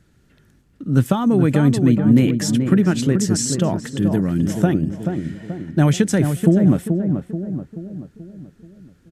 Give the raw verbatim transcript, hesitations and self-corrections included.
The farmer we're going to meet next pretty much lets his stock do their own thing. Now, I should say former.